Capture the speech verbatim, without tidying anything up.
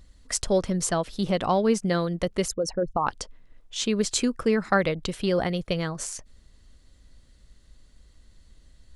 Max told himself he had always known that this was her thought. She was too clear-hearted to feel anything else.